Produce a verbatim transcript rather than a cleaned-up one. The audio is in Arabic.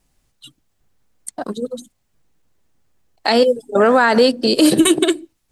ايوه، برافو عليكي.